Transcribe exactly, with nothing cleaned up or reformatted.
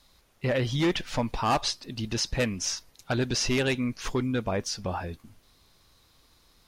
Er erhielt vom Papst die Dispens, alle bisherigen Pfründe beizubehalten.